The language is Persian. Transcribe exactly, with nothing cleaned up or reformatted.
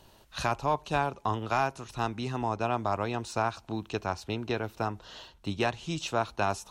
خطاب کرد. آنقدر تنبیه مادرم برایم سخت بود که تصمیم گرفتم دیگر هیچ وقت دست